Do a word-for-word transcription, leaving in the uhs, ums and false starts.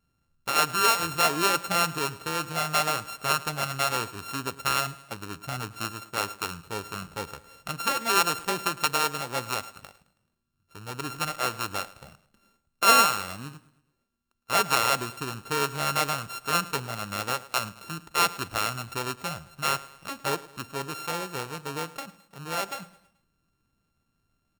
The idea is that we are trying to encourage one another and strengthen one another as we see the plan of the return of Jesus Christ getting closer and closer. And certainly it is closer today than it was yesterday. So nobody's going to argue that point. And our job is to encourage one another and strengthen one another and keep occupying until we can. Now, I hope before this show is over, the Lord comes and we're all done.